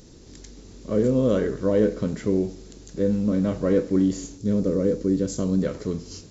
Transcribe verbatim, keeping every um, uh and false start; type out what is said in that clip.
or you know like riot control then not enough riot police then all the riot police just summon their clone